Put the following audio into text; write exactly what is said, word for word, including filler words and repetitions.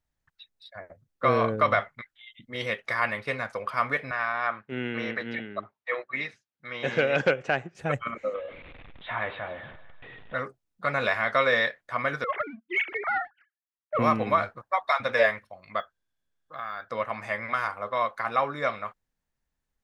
ใช่เอก็ก็แบบอมีมีเหตุการณ์อย่างเช่นอ่ะสงครามเวียดนามอืมมีไปอืม เจอกับเอลวิสมี เออใช่ใช่เออใช่ใช่แล้วก็นั่นแหละฮะก็เลยทำให้รู้สึกแต่อืมว่าผมว่าชอบการแสดงของแบบอ่าตัวทอมแฮงค์มากแล้วก็การเล่าเรื่องเนาะ